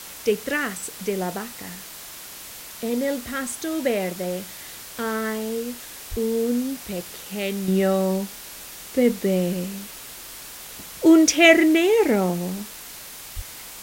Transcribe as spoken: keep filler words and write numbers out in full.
detrás de la vaca. En el pasto verde hay un pequeño bebé, un ternero.